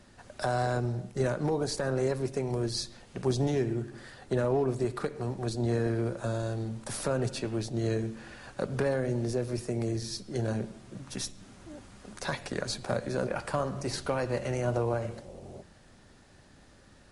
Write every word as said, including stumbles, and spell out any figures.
Um, you know, at Morgan Stanley, everything was it was new. You know, all of the equipment was new, um, the furniture was new. At Barings, everything is, you know, just tacky, I suppose. I, I can't describe it any other way.